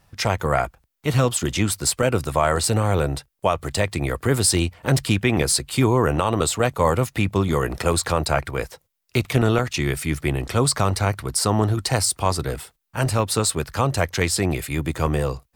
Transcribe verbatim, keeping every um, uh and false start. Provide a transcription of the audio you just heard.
Tracker app. It helps reduce the spread of the virus in Ireland, while protecting your privacy and keeping a secure, anonymous record of people you're in close contact with. It can alert you if you've been in close contact with someone who tests positive, and helps us with contact tracing if you become ill.